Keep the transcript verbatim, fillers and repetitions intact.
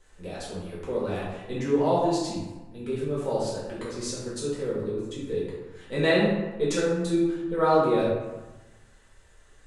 gasped one ear. Poor lad, and drew all his teeth, and gave him a false step, because he suffered so terribly with toothache. And then it turned to neuralgia.